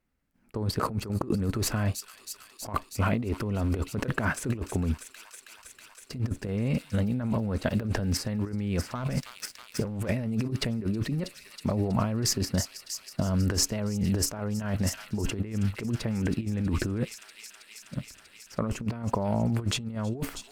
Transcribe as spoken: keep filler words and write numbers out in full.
Tôi sẽ không chống cự nếu tôi sai, hoặc là hãy để tôi làm việc với tất cả sức lực của mình. Trên thực tế là những năm ông ở trại tâm thần Saint-Rémy ở Pháp ấy, thì ông vẽ ra những cái bức tranh được yêu thích nhất, bao gồm Irises này, um, The Starry, The Starry Night này, Bầu Trời Đêm, cái bức tranh mà được in lên đủ thứ đấy. Sau đó chúng ta có Virginia Woolf,